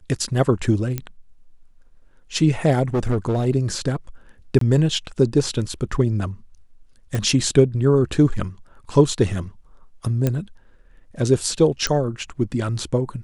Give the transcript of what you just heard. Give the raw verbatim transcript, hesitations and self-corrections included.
It's never too late. She had, with her gliding step, diminished the distance between them, and she stood nearer to him, close to him, a minute, as if still charged with the unspoken.